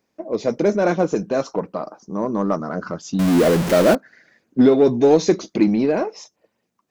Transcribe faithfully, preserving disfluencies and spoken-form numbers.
o sea, tres naranjas enteras cortadas, ¿no? No la naranja así aventada. Luego dos exprimidas